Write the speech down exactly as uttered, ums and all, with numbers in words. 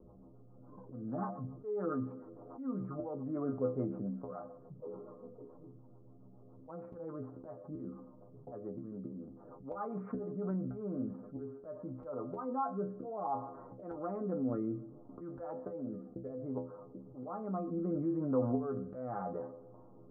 And that bears huge worldview implications for us. Why should I respect you as a human being? Why should human beings respect each other? Why not just go off and randomly do bad things to bad people? Why am I even using the word bad?